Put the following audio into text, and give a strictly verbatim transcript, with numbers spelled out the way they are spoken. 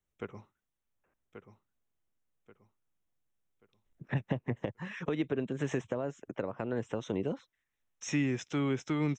pero, pero, pero, pero. Oye, pero entonces estabas trabajando en Estados Unidos. Sí, estuve, estuve un